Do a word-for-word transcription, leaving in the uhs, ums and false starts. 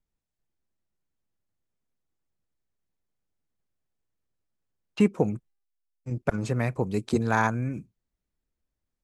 ที่ผมปังใช่ไหมผมจะกินร้าน